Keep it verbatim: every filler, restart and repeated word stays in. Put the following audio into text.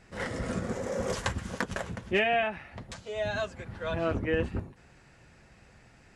Yeah. Yeah, that was a good crush. That was good.